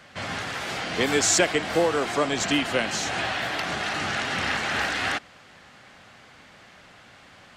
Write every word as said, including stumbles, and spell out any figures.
in this second quarter from his defense.